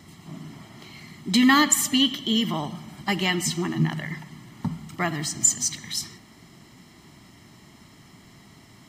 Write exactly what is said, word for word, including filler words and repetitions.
Do not speak evil against one another, brothers and sisters.